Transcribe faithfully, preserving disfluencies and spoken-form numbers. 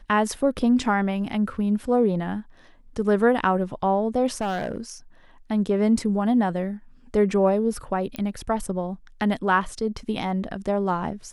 As for King Charming and Queen Florina, delivered out of all their sorrows, and given to one another, their joy was quite inexpressible, and it lasted to the end of their lives.